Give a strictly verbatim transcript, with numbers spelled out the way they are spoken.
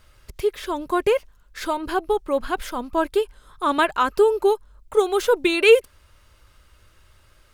আর্থিক সঙ্কটের সম্ভাব্য প্রভাব সম্পর্কে আমার আতঙ্ক ক্রমশ বেড়েই